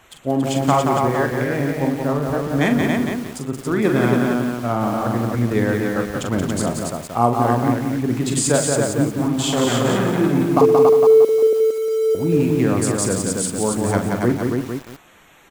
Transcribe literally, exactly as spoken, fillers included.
former Chicago Bear and former Carolina Man. So the three of them uh, are going to be there. They're going to get you set. set we show we here on Success Network will have a great, great, great.